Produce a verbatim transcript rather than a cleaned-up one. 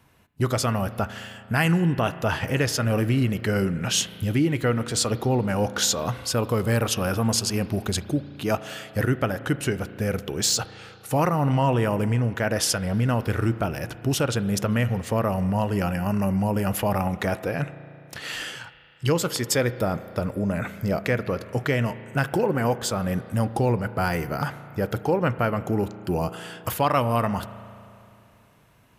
joka sanoi, että näin unta, että edessäni oli viiniköynnös, ja viiniköynnöksessä oli kolme oksaa. Se alkoi versoa, ja samassa siihen puhkesi kukkia, ja rypäleet kypsyivät tertuissa. Faraon malja oli minun kädessäni, ja minä otin rypäleet. Pusersin niistä mehun Faraon maljaan, ja annoin maljan Faraon käteen. Joosef sitten selittää tämän unen ja kertoo, että okei, no nämä kolme oksaa, niin ne on kolme päivää. Ja että kolmen päivän kuluttua Farao armahtaa